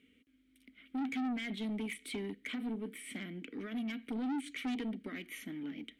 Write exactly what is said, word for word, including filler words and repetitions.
One can imagine these two, covered with sand, running up the long street in the bright sunlight.